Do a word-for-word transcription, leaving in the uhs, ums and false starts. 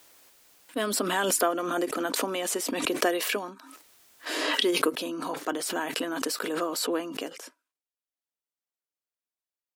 Vem som helst av dem hade kunnat få med sig smycket därifrån. Rico King hoppades verkligen att det skulle vara så enkelt.